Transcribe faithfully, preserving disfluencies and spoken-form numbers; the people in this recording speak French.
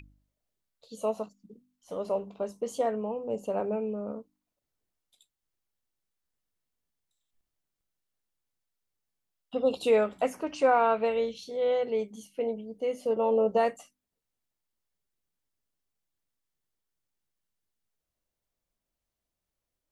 qui sont sortis. Ils ne se ressemblent pas spécialement, mais c'est la même... euh, préfecture. Est-ce que tu as vérifié les disponibilités selon nos dates?